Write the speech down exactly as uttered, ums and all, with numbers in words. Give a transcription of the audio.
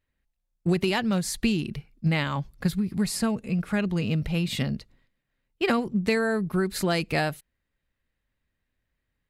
with the utmost speed now, because we, we're so incredibly impatient. You know, there are groups like uh,